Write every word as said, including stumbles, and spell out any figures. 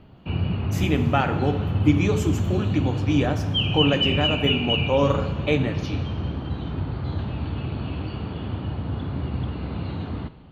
Sin embargo, vivió sus últimos días con la llegada del motor Energy.